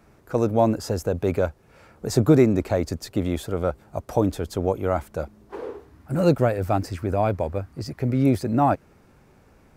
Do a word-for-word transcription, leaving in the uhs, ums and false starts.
coloured one that says they're bigger. It's a good indicator to give you sort of a, a pointer to what you're after. Another great advantage with iBobber is it can be used at night.